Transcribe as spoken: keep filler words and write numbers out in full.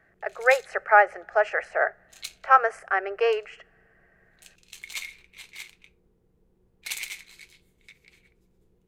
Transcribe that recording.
A great surprise and pleasure, sir. Thomas, I'm engaged.